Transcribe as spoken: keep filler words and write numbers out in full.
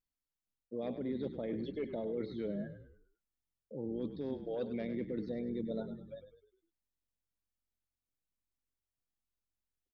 तो वहाँ पर ये जो फाइव जी के टावर्स जो हैं वो तो बहुत महंगे पड़ जाएंगे बनाने में।